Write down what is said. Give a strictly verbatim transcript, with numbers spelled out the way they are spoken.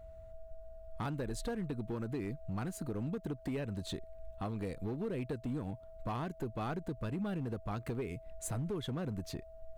அந்த ரெஸ்டாரண்ட்டுக்கு போனது மனசுக்கு ரொம்ப திருப்தியா இருந்துச்சு. அவங்க ஒவ்வொரு ஐட்டத்தையும் பார்த்து பார்த்து பரிமாறினதை பார்க்கவே சந்தோஷமா இருந்துச்சு.